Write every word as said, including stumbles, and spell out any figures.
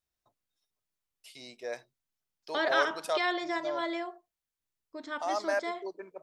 ठीक है, तो और और आप कुछ आप क्या ले जाने बताओ। वाले हो? कुछ आपने हाँ, मैं सोचा भी है? दो तीन कप